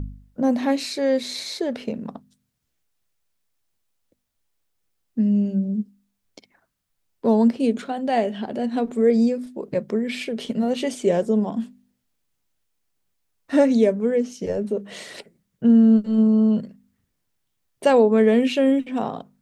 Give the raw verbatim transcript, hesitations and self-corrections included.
那它是饰品吗？嗯，我们可以穿戴它，但它不是衣服，也不是饰品，那它是鞋子吗？也不是鞋子。嗯，在我们人身上，